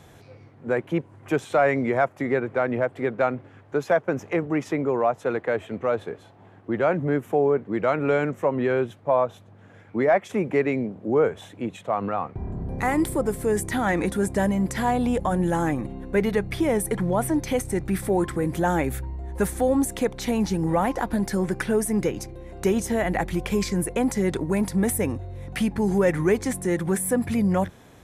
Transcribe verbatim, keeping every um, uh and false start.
They keep just saying, you have to get it done, you have to get it done. This happens every single rights allocation process. We don't move forward, we don't learn from years past. We're actually getting worse each time round. And for the first time, it was done entirely online, but it appears it wasn't tested before it went live. The forms kept changing right up until the closing date. Data and applications entered went missing. People who had registered were simply not